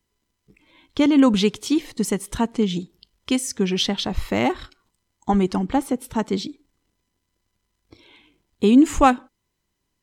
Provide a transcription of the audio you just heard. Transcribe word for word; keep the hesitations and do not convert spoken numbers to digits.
Quel est l'objectif de cette stratégie? Qu'est-ce que je cherche à faire en mettant en place cette stratégie? Et une fois